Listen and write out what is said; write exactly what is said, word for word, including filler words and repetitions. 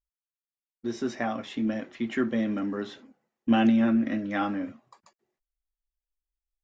This is how she met future band members Manian and Yanu.